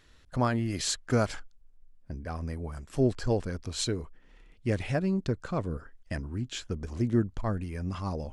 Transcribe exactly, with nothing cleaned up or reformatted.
Come on, ye scut!" And down they went, full tilt at the Sioux, yet heading to cover and reach the beleaguered party in the hollow.